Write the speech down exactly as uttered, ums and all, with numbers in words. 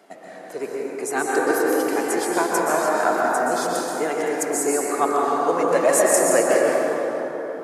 für die gesamte Öffentlichkeit sichtbar zu machen, auch wenn sie nicht direkt ins Museum kommen, um Interesse zu wecken.